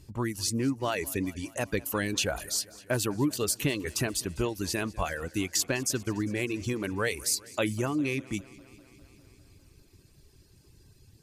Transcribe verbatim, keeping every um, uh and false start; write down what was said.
breathes new life into the epic franchise. As a ruthless king attempts to build his empire at the expense of the remaining human race, a young ape be-